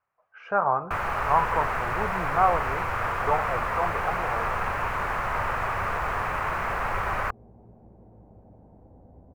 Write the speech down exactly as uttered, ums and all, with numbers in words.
Sharon rencontre Woody Mahoney dont elle tombe amoureuse.